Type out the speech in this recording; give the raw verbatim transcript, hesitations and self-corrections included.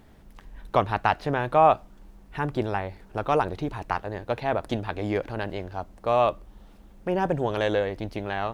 ก่อนผ่าตัดใช่ไหมก็ห้ามกินอะไรแล้วก็หลังจากที่ผ่าตัดแล้วเนี่ยก็แค่แบบกินผักเยอะๆเท่านั้นเองครับก็ไม่น่าเป็นห่วงอะไรเลยจริงๆแล้ว